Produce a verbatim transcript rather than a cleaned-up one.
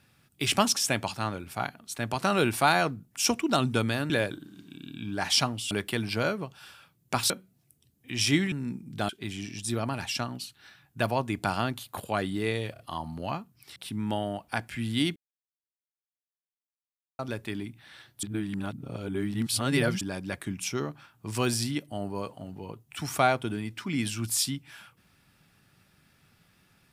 Et je pense que c'est important de le faire. C'est important de le faire, surtout dans le domaine de la, la chance sur lequel j'œuvre, parce que j'ai eu, dans, et je dis vraiment la chance, d'avoir des parents qui croyaient en moi, qui m'ont appuyé de la télé, le livre de la, de la culture. Vas-y, on va, on va tout faire, te donner tous les outils